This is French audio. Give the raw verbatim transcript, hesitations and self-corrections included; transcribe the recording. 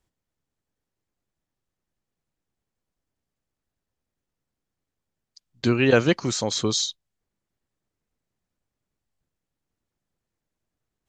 De riz avec ou sans sauce?